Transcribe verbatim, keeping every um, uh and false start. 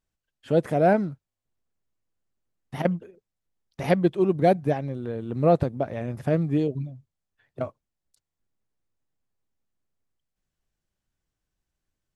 شويه كلام. تحب تحب تقوله بجد يعني ل- لمراتك بقى، يعني انت فاهم دي اغنيه. يا-